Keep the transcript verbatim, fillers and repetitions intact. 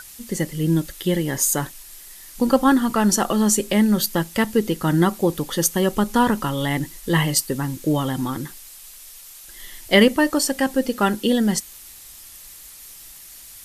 Kulttiset linnut -kirjassa, kuinka vanha kansa osasi ennustaa käpytikan nakutuksesta jopa tarkalleen lähestyvän kuoleman. Eri paikoissa käpytikan ilmestyy